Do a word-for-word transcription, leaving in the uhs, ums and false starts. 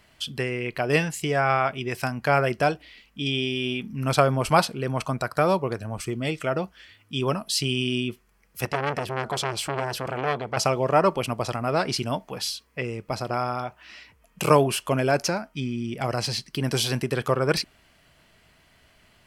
de cadencia y de zancada y tal, y no sabemos más. Le hemos contactado porque tenemos su email, claro, y bueno, si efectivamente es una cosa suya de su reloj que pasa algo raro, pues no pasará nada, y si no, pues eh, pasará Rose con el hacha y habrá quinientos sesenta y tres corredores.